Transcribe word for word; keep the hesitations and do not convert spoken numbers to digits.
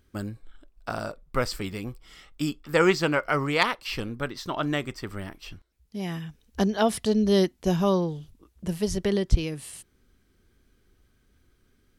uh, breastfeeding, he, there is an, a reaction, but it's not a negative reaction. Yeah, and often the, the whole, the visibility of